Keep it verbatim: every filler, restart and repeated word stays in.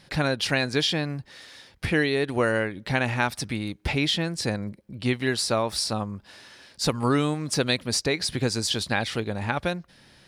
kind of transition period where you kind of have to be patient and give yourself some some room to make mistakes because it's just naturally going to happen.